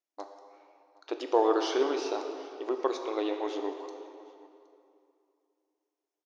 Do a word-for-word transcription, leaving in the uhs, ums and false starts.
Тоді поворушилися й випорснули йому з рук.